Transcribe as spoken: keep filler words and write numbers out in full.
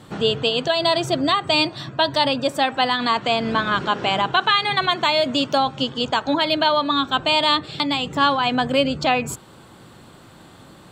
dito. Ito ay na-receive natin pagka-register pa lang natin mga kapera. Paano naman tayo dito kikita? Kung halimbawa mga kapera na ikaw ay magre-recharge